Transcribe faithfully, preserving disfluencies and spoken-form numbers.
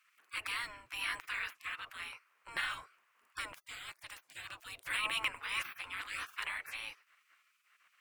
Again, the answer is probably no. In fact, it is probably draining and wasting your life energy.